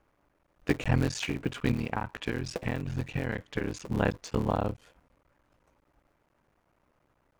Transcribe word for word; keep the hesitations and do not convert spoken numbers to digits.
The chemistry between the actors and the characters led to love.